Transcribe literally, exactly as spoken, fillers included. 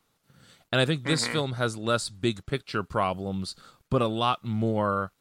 And I think this mm-hmm. film has less big picture problems, but a lot more